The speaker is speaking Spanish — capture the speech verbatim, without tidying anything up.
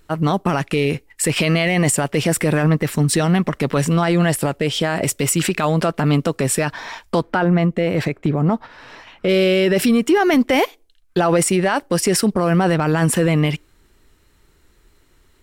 ¿no? Para que se generen estrategias que realmente funcionen, porque pues no hay una estrategia específica o un tratamiento que sea totalmente efectivo, ¿no? Eh, definitivamente la obesidad pues sí es un problema de balance de energía.